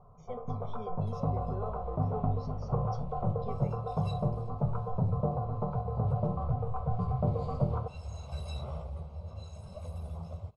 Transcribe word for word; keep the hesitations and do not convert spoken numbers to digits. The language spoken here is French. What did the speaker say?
certifié disque d'or le jour de sa sortie au Québec.